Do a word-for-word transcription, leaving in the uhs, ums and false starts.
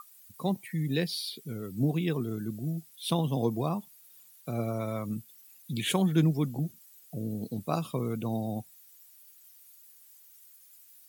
quand tu laisses euh, mourir le, le goût sans en reboire, euh, il change de nouveau de goût. On, on part euh, dans